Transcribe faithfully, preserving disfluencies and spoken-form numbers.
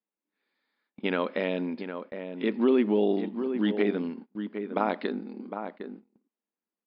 You know, and you know, and it really will it really repay will them repay them back and back and.